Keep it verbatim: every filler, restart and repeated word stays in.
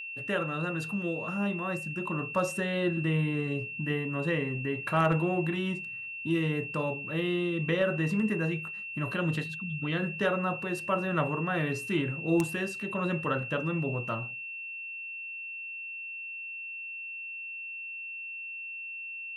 alterna, o sea, no es como, ay, me voy a vestir de color pastel, de, de no sé, de cargo gris y de top eh, verde, ¿sí me entiendes? Así, sino que la muchacha es como muy alterna, pues, parte en la forma de vestir. ¿O ustedes qué conocen por alterno en Bogotá?